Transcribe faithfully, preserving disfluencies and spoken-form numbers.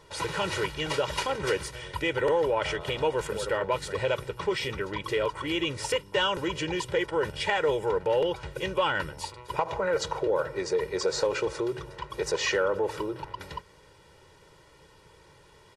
the country in the hundreds. David Orwasher came over from Starbucks to head up the push into retail, creating sit-down, read your newspaper, and chat over a bowl environments. Popcorn at its core is a, is a social food. It's a shareable food.